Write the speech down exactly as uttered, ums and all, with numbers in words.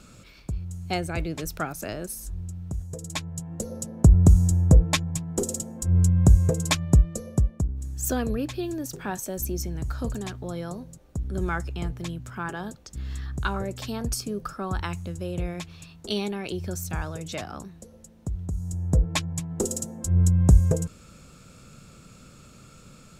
as I do this process. So I'm repeating this process using the coconut oil, the Marc Anthony product, our Cantu Curl Activator, and our Eco Styler Gel.